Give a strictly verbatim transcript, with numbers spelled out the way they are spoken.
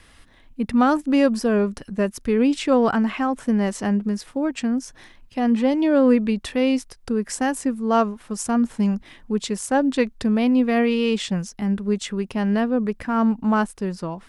It must be observed that spiritual unhealthiness and misfortunes can generally be traced to excessive love for something which is subject to many variations and which we can never become masters of.